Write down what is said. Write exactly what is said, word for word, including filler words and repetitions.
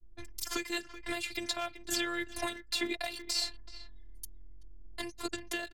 Click that metric and talk zero point two eight. And put the